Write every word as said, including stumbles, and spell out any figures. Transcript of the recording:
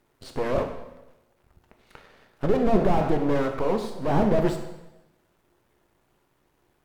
sparrow. I didn't know God did miracles. I never